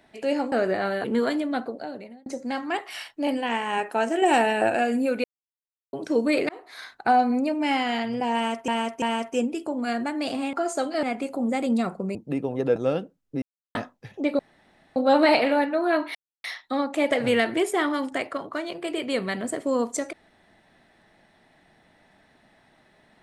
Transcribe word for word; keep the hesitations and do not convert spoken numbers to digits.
Tuy không ở, ờ, nữa nhưng mà cũng ở đến hơn chục năm á, nên là có rất là, ờ, nhiều điều cũng thú vị lắm. Ờm, nhưng mà là là là Tiến đi cùng, à, ba mẹ hay có sống hay là đi cùng gia đình nhỏ của mình? Đi cùng gia đình lớn, đi Đi cùng cùng ba mẹ luôn, đúng không? OK, tại vì là biết sao không? Tại cũng có những cái địa điểm mà nó sẽ phù hợp cho